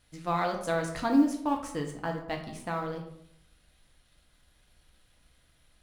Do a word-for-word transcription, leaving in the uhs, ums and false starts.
These varlets are as cunning as foxes, added Becky sourly.